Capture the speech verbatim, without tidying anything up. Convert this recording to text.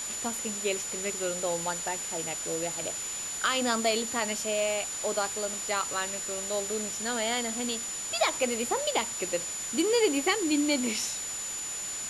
multitasking'i geliştirmek zorunda olmaktan kaynaklı oluyor. Hani aynı anda elli tane şeye odaklanıp cevap vermek zorunda olduğun için, ama yani hani bir dakika dediysem bir dakikadır. Dinle dediysem dinledir.